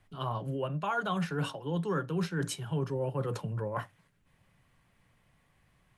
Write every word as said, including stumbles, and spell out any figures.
啊，我们班儿当时好多对儿都是前后桌或者同桌。